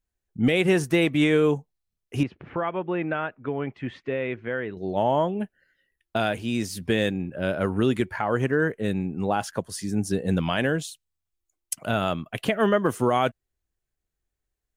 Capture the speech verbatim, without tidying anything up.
made his debut. He's probably not going to stay very long. Uh, he's been a, a really good power hitter in the last couple seasons in the minors. Um, I can't remember if Rod